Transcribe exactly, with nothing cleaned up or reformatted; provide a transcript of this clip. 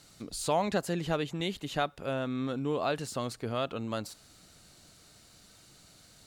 Song tatsächlich habe ich nicht. Ich habe ähm, nur alte Songs gehört und mein